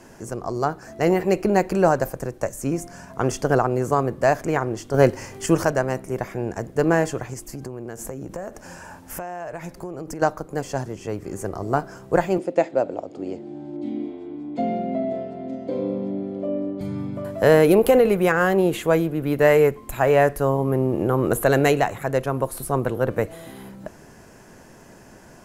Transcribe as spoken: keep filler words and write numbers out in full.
بإذن الله، لأن نحن كنا كله هذا فترة تأسيس عم نشتغل على النظام الداخلي، عم نشتغل شو الخدمات اللي رح نقدمها، شو رح يستفيدوا منها السيدات. فرح تكون انطلاقتنا الشهر الجاي بإذن الله، ورح ينفتح باب العضوية. يمكن اللي بيعاني شوي ببداية حياته من انه مثلا ما يلاقي حدا جنبه، خصوصا بالغربة،